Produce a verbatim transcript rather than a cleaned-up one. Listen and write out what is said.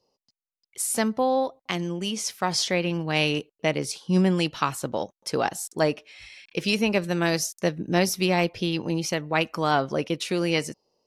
simple and least frustrating way that is humanly possible to us. Like if you think of the most, the most V I P, when you said white glove, like it truly is